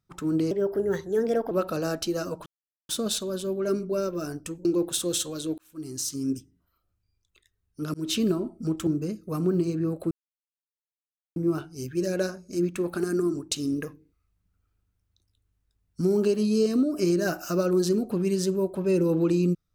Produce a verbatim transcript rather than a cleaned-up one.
okutunda ebyokunywa, nnyongera okubakalaatira okusoosowaza obulamu bw'abantu ng'okusoosowaza okufuna ensimbi. Nga mu kino mutumbe wamu n'ebyokunywa ebirala ebituukana n'omutindo. Mu ngeri y'emu era abalunzi mukubirizibwa okubeera obulindu